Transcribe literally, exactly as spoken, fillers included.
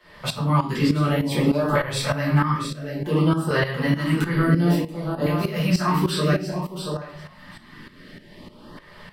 Basta moral that he's not answering their prayers, are they not? Are they good enough for that? And then he prayed, no, he's awful select.